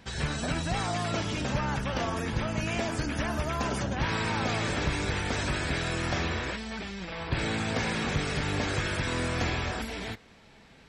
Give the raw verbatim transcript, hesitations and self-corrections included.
And they're all looking quite forlorn, funny ears and devil arms and